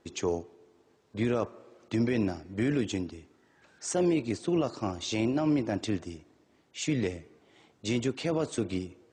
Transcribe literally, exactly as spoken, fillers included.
초 뉴럽 듬베나 비올로진데 삼미기 솔라칸 젠남미단 틀디 슐레 진주 케바츠기